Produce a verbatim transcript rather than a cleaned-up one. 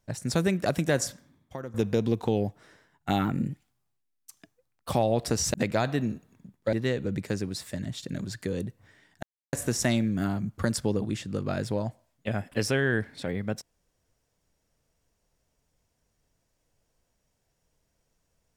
And so I think I think that's part of the biblical um, call to say that God didn't write it, but because it was finished and it was good. That's the same um, principle that we should live by as well. Yeah. Is there? Sorry, you're about to.